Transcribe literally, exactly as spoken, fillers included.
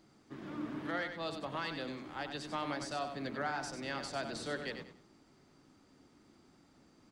Very close behind him, I just found myself in the grass on the outside of the circuit.